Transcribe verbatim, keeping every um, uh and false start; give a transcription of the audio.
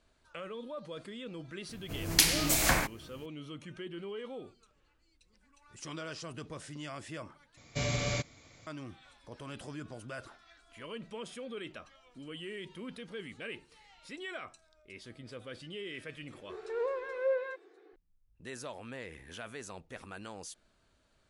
Un endroit pour accueillir nos blessés de guerre. Nous savons nous occuper de nos héros. Et si on a la chance de pas finir infirme? À nous, quand on est trop vieux pour se battre. Tu auras une pension de l'État. Vous voyez, tout est prévu. Allez, signez là. Et ceux qui ne savent pas signer, faites une croix. Désormais, j'avais en permanence